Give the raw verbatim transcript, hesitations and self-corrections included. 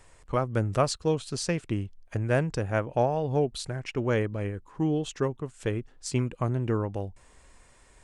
to have been thus close to safety, and then to have all hope snatched away by a cruel stroke of fate, seemed unendurable.